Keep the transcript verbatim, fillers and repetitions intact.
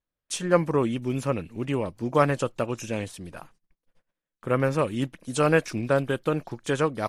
칠 년부로 이 문서는 우리와 무관해졌다고 주장했습니다. 그러면서 이, 이전에 중단됐던 국제적